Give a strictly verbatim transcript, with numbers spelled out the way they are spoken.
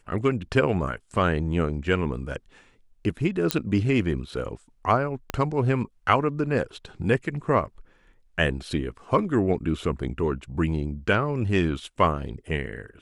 I'm going to tell my fine young gentleman that if he doesn't behave himself, I'll tumble him out of the nest, neck and crop, and see if hunger won't do something towards bringing down his fine airs.